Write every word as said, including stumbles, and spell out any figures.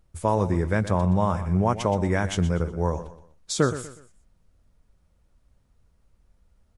Follow the event online and watch all the action. Live at World Surf.